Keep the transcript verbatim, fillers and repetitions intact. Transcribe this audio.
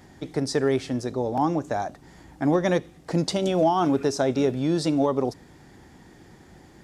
considerations that go along with that. And we're going to continue on with this idea of using orbital